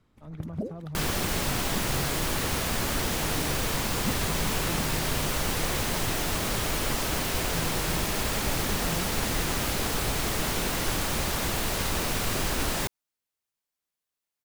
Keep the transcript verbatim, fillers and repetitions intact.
angemacht habe.